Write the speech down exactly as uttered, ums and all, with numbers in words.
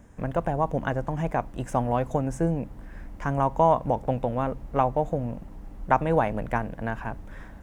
มันก็แปลว่าผมอาจจะต้องให้กับอีกสองร้อยคนซึ่งทางเราก็บอกตรงๆว่าเราก็คงรับไม่ไหวเหมือนกันนะครับ